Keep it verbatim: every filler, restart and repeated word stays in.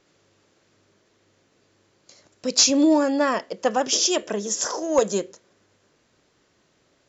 почему она это вообще происходит